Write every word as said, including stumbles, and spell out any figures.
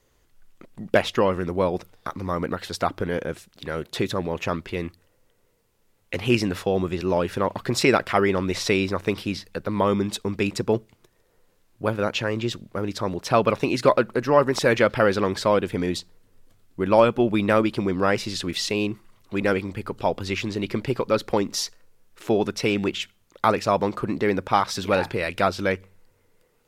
best driver in the world at the moment, Max Verstappen, of you know two-time world champion, and he's in the form of his life, and I, I can see that carrying on this season. I think he's at the moment unbeatable. Whether that changes, only time will tell. But I think he's got a, a driver in Sergio Perez alongside of him who's reliable. We know he can win races, as we've seen. We know he can pick up pole positions, and he can pick up those points for the team, which Alex Albon couldn't do in the past, as well yeah. as Pierre Gasly.